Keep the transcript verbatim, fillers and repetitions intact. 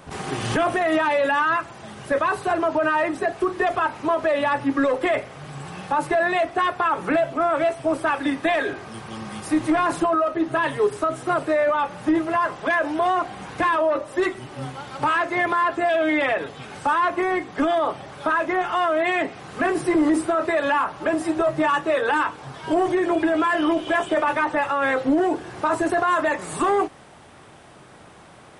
Jean-Pays est là, c'est pas seulement Gonaïve, c'est tout département pays qui est bloqué. Parce que l'État pas voulu prendre responsabilité. Situation de l'hôpital, le centre de santé vivre là vraiment chaotique. Pas de matériel, pas de gants, pas de rien. Même si le ministre est là, même si le docteur est là, ou bien nous mal, nous presque pas faire rien pour vous. Parce que c'est pas avec zone.